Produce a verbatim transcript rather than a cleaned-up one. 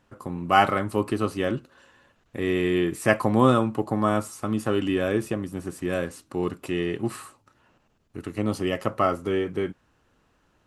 con barra enfoque social, eh, se acomoda un poco más a mis habilidades y a mis necesidades, porque, uff, yo creo que no sería capaz de, de